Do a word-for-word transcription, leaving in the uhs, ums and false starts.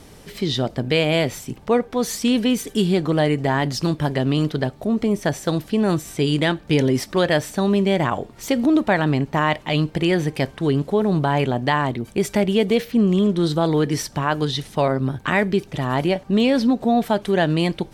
F J B S por possíveis irregularidades no pagamento da compensação financeira pela exploração mineral. Segundo o parlamentar, a empresa que atua em Corumbá e Ladário estaria definindo os valores pagos de forma arbitrária, mesmo com o faturamento